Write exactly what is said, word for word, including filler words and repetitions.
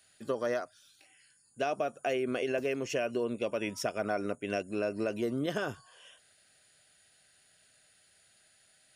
ito. Kaya dapat ay mailagay mo siya doon, kapatid, sa kanal na pinaglaglagyan niya.